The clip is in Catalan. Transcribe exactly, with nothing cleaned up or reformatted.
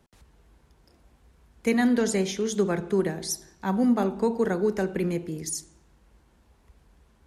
Tenen dos eixos d'obertures, amb un balcó corregut al primer pis.